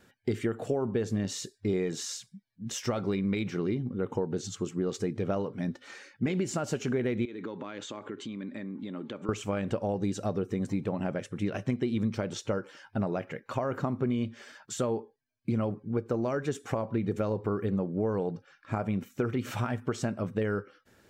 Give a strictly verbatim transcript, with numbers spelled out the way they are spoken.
if your core business is struggling majorly, their core business was real estate development, maybe it's not such a great idea to go buy a soccer team and, and you know, diversify into all these other things that you don't have expertise. I think they even tried to start an electric car company. So, you know, with the largest property developer in the world having thirty-five percent of their